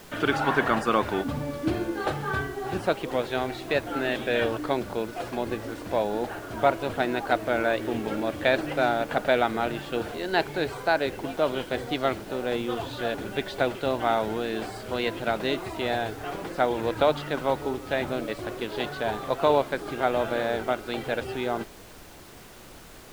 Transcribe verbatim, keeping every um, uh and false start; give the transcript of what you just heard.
których spotykam co roku. Wysoki poziom, świetny był konkurs młodych zespołów, bardzo fajne kapele, Bum Bum Orkiestra, kapela Maliszów. Jednak to jest stary, kultowy festiwal, który już wykształtował swoje tradycje, całą otoczkę wokół tego. Jest takie życie około festiwalowe, bardzo interesujące.